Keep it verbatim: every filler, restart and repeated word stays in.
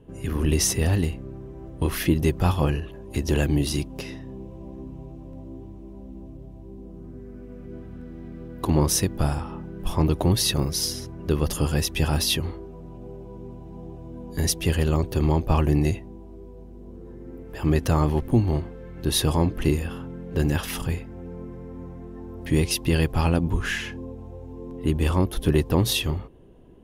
et vous laisser aller au fil des paroles et de la musique. Commencez par prendre conscience de votre respiration. Inspirez lentement par le nez, permettant à vos poumons de se remplir d'un air frais, puis expirez par la bouche, libérant toutes les tensions